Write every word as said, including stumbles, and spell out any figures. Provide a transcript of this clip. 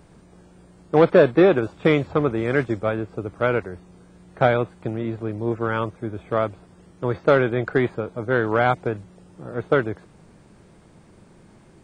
And what that did was change some of the energy budgets of the predators. Coyotes can easily move around through the shrubs. And we started to increase a, a very rapid, or started to